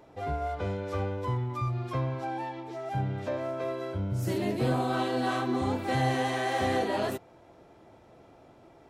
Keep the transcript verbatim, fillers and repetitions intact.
Se le dio a la mujer.